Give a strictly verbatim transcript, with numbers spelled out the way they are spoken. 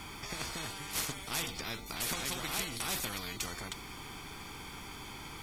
I, I, I, I, I thoroughly enjoy cooking.